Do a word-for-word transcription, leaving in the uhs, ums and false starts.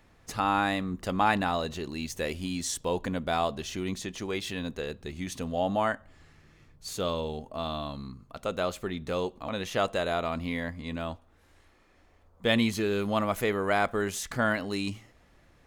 time, to my knowledge at least, that he's spoken about the shooting situation at the, the Houston Walmart. So um, I thought that was pretty dope. I wanted to shout that out on here, you know. Benny's uh, one of my favorite rappers currently.